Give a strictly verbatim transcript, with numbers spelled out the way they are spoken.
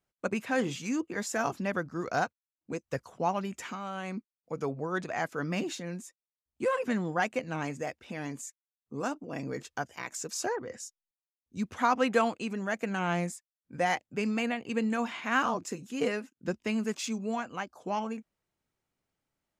But because you yourself never grew up with the quality time or the words of affirmations, you don't even recognize that parent's love language of acts of service. You probably don't even recognize that they may not even know how to give the things that you want, like quality